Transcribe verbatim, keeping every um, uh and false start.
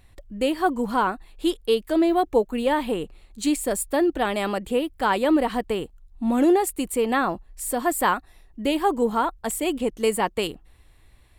देहगुहा ही एकमेव पोकळी आहे जी सस्तन प्राण्यामध्ये कायम राहते म्हणूनच तिचे नाव सहसा देहगुहा असे घेतले जाते.